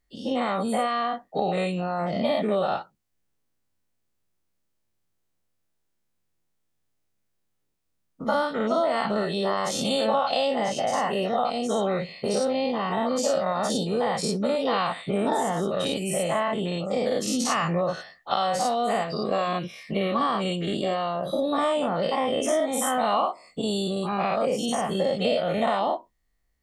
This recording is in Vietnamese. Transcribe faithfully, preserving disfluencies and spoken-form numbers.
hiểu ra của mình hết được. Vâng, đúng rồi ạ, bởi vì là chị bọn em là sẽ là kế bọn em rồi. Thế cho nên là hỗ trợ nó chỉ như là chứng minh là nếu mà giả dụ chuyện gì xảy ra thì mình sẽ tự chi trả được. Ờ, cho giả dụ là nếu mà mình bị uh, không may mà cái tay cái chân hay sao đó thì mình có thể chi trả lợi nhuận ở bên đó.